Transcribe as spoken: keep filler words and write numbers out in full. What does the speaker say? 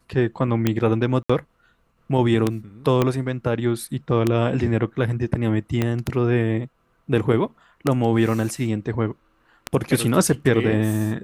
que cuando migraron de motor, movieron Ujú. todos los inventarios y todo la- el dinero que la gente tenía metida dentro de, del juego, lo movieron al siguiente juego. Porque Pero si no, esto se sí que es. pierde,